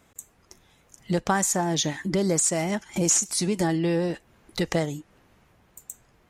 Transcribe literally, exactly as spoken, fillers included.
Le passage Delessert est situé dans le de Paris.